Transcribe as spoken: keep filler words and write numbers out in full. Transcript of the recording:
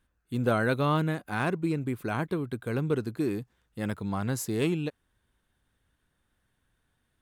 இந்த அழகான ஏர்பிஎன்பி ஃபிளாட்ட விட்டு கிளம்புறதுக்கு எனக்கு மனசே இல்ல.